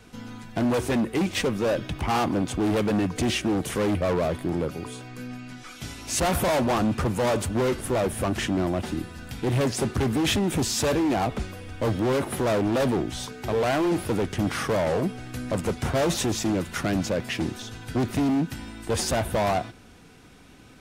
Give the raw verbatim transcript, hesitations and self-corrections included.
And within each of the departments we have an additional three hierarchical levels. Sapphire One provides workflow functionality. It has the provision for setting up of workflow levels, allowing for the control of the processing of transactions within the Sapphire